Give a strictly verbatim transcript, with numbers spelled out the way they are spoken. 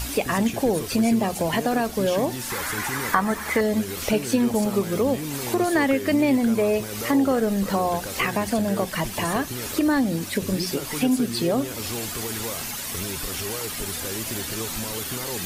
않고 지낸다고 하더라고요. 아무튼 백신 공급으로 코로나를 끝내는데 한 걸음 더 다가서는 것 같아 희망이 조금씩 생기지요.